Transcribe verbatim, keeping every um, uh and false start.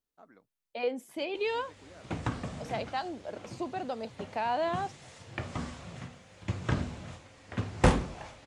Hablo. ¿En serio? O sea, están súper domesticadas.